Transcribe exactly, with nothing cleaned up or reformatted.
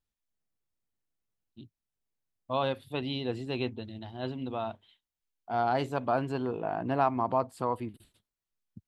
اه هي فيفا دي لذيذة جدا، يعني احنا لازم نبقى، آه، عايز ابقى انزل، آه، نلعب مع بعض سوا فيفا.